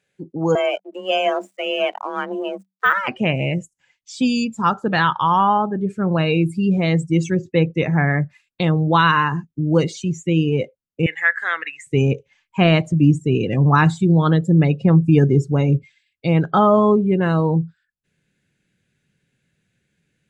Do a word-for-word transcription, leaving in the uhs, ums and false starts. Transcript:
what D L said on his podcast. She talks about all the different ways he has disrespected her and why what she said in her comedy set had to be said and why she wanted to make him feel this way. And, oh, you know,